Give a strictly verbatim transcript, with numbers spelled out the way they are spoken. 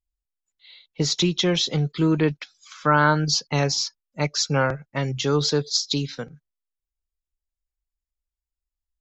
His teachers included Franz S. Exner and Joseph Stephan.